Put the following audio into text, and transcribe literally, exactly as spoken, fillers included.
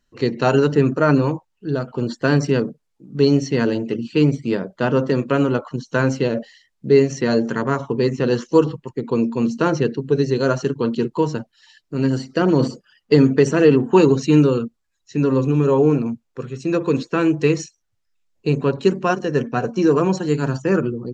que tarde o temprano la constancia vence a la inteligencia, tarde o temprano la constancia vence al trabajo, vence al esfuerzo, porque con constancia tú puedes llegar a hacer cualquier cosa. No necesitamos empezar el juego siendo, siendo los número uno, porque siendo constantes en cualquier parte del partido vamos a llegar a hacerlo.